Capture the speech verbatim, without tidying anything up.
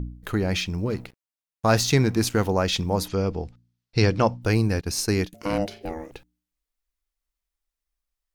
Creation Week. I assume that this revelation was verbal. He had not been there to see it and hear it.